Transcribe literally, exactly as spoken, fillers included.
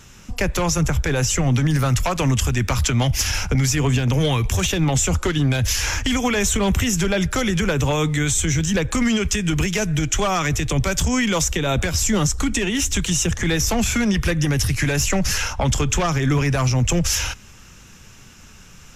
quatorze interpellations en deux mille vingt-trois dans notre département. Nous y reviendrons prochainement sur Colline. Il roulait sous l'emprise de l'alcool et de la drogue. Ce jeudi, la communauté de brigade de Thouars était en patrouille lorsqu'elle a aperçu un scooteriste qui circulait sans feu ni plaque d'immatriculation entre Thouars et Loré d'Argenton.